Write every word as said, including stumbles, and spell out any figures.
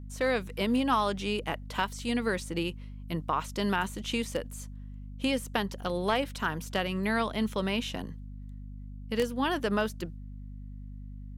Professor of Immunology at Tufts University in Boston, Massachusetts. He has spent a lifetime studying neural inflammation. It is one of the most